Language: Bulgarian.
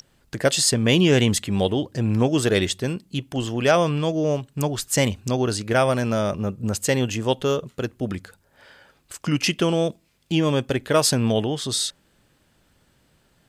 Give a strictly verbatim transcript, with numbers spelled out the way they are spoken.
Така че семейният римски модул е много зрелищен и позволява много, много сцени, много разиграване на, на, на сцени от живота пред публика. Включително имаме прекрасен модул с